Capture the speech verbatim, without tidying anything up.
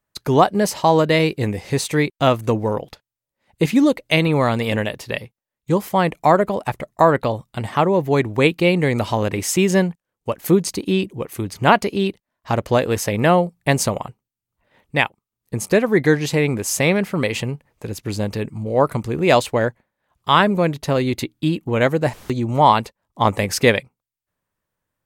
gluttonous holiday in the history of the world. If you look anywhere on the internet today, you'll find article after article on how to avoid weight gain during the holiday season, what foods to eat, what foods not to eat, how to politely say no, and so on. Now, instead of regurgitating the same information that is presented more completely elsewhere, I'm going to tell you to eat whatever the hell you want on Thanksgiving.